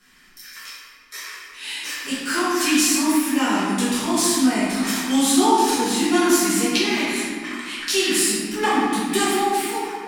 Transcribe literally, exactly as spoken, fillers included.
Et quand il s'enflamme de transmettre aux autres humains ses éclairs, qu'il se plante devant vous